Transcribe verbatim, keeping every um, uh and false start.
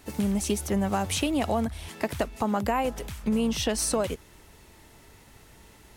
ненасильственного общения, он как-то помогает меньше ссорить.